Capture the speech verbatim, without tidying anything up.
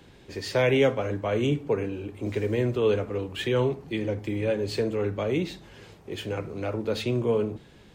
Necesaria para el país por el incremento de la producción y de la actividad en el centro del país. Es una, una ruta cinco